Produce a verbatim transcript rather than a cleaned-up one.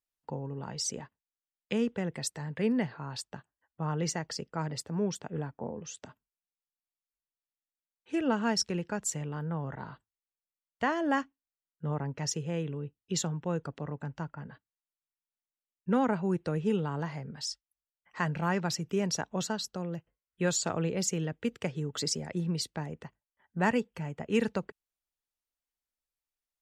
koululaisia, ei pelkästään Rinnehaasta, vaan lisäksi kahdesta muusta yläkoulusta. Hilla haiskeli katseellaan Nooraa. Täällä! Nooran käsi heilui ison poikaporukan takana. Noora huitoi Hillaa lähemmäs. Hän raivasi tiensä osastolle, jossa oli esillä pitkähiuksisia ihmispäitä, värikkäitä irtokykyjä